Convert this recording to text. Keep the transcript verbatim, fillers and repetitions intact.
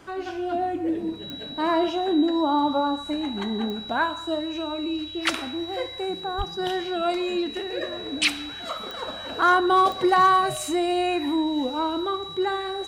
À genoux, à genoux, embrassez-vous par ce joli genou, par ce joli genou. Amant, placez-vous, amant, placez-vous.